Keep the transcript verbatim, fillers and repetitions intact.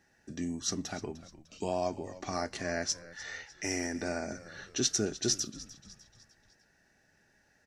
to do some type of blog or a podcast, and uh, just to just to